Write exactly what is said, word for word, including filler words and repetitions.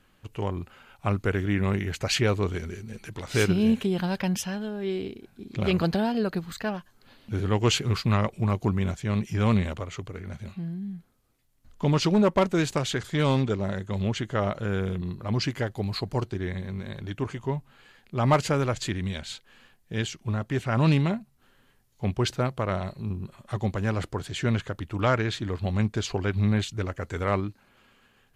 al, al peregrino y extasiado de, de, de placer. Sí, que llegaba cansado y, y, claro. y encontraba lo que buscaba. Desde luego es una, una culminación idónea para su peregrinación. Mm. Como segunda parte de esta sección de la, como música, eh, la música como soporte en, en, litúrgico, la Marcha de las Chirimías. Es una pieza anónima compuesta para mm, acompañar las procesiones capitulares y los momentos solemnes de la catedral,